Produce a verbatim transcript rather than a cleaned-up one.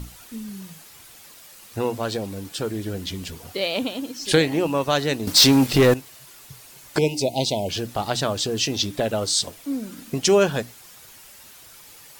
嗯，有没有发现我们策略就很清楚了？对，所以你有没有发现，你今天跟着阿翔老师，把阿翔老师的讯息带到手，嗯，你就会很